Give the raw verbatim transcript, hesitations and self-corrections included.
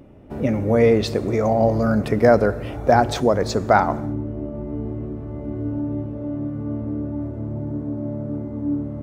in ways that we all learn together. That's what it's about.